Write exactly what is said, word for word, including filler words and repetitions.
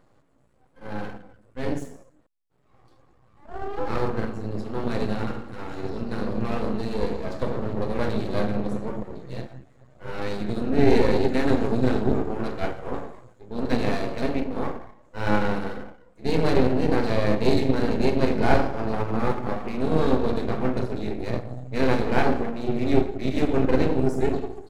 Friends ஆமாம் friends நீங்கள் சொன்ன மாதிரி தான் இது வந்து நான் ரொம்ப நாள் வந்து கஷ்டப்படுறதுல நீங்கள் எல்லாரும் ரொம்ப சப்போர்ட் பண்ணுவீங்க. இது வந்து என்னென்ன வந்து நாங்கள் ஊருக்கு போகணும்னு காட்டுறோம். இப்போ வந்து நாங்கள் கிளம்பிட்டோம். இதே மாதிரி வந்து நாங்கள் டெய்லி இதே மாதிரி விளாக் பண்ணலாமா அப்படின்னு கொஞ்சம் கமெண்ட்டை சொல்லியிருங்க. ஏன்னா நாங்கள் விளாக் பண்ணி வீடியோ வீடியோ பண்ணுறதே புதுசு.